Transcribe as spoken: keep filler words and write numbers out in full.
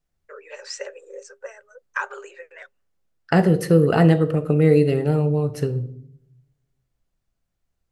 You have seven years of bad luck. I believe in that. I do too. I never broke a mirror either, and I don't want to.